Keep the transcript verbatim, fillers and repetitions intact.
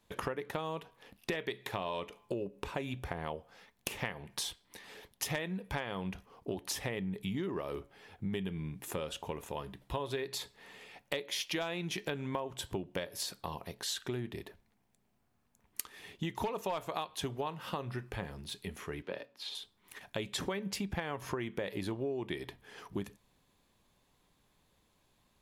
A credit card, debit card or PayPal count. ten pounds or ten euro minimum first qualifying deposit. Exchange and multiple bets are excluded. You qualify for up to one hundred pounds in free bets. A twenty pounds free bet is awarded with